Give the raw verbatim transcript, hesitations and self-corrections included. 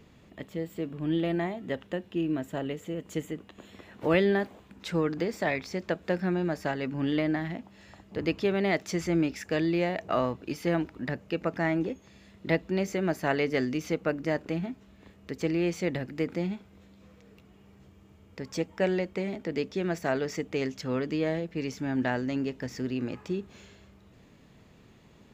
अच्छे से भून लेना है जब तक कि मसाले से अच्छे से ऑयल ना छोड़ दे साइड से, तब तक हमें मसाले भून लेना है। तो देखिए मैंने अच्छे से मिक्स कर लिया है और इसे हम ढक के पकाएंगे। ढकने से मसाले जल्दी से पक जाते हैं। तो चलिए इसे ढक देते हैं। तो चेक कर लेते हैं। तो देखिए मसालों से तेल छोड़ दिया है। फिर इसमें हम डाल देंगे कसूरी मेथी।